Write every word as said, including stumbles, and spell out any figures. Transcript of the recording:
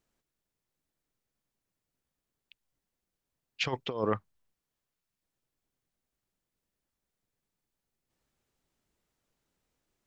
Çok doğru.